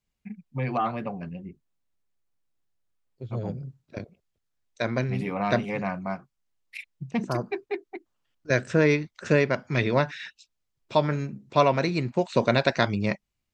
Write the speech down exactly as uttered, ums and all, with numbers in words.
ไม่วางไม่ตรงกันนะดิอืครับผมมแต่แต่มันวิดีโอหน้าแต่นี้ก็นานมากครับแต่เคยเคยแบบหมายถึงว่าพอมันพอเรามาได้ยินพวกโศกนาฏกรรมอย่างเงี้ย